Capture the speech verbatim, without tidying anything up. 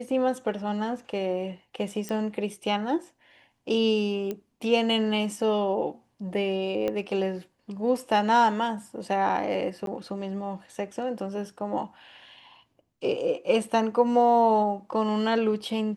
Muchísimas personas que que sí son cristianas y tienen eso de de que les gusta nada más, o sea, eh, su su mismo sexo, entonces como, eh, están como con una lucha